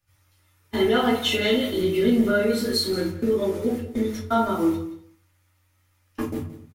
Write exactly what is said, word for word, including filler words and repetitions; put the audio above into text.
À l'heure actuelle, les Green Boys sont le plus grand groupe ultramaraudin.